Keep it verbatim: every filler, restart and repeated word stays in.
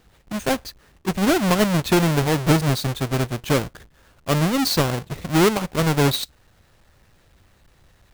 In fact, if you don't mind me turning the whole business into a bit of a joke, on the inside, you're like one of those